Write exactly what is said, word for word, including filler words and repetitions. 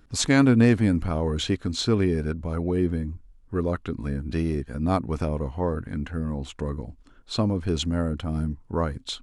The Scandinavian powers he conciliated by waving, reluctantly indeed, and not without a hard internal struggle, some of his maritime rights.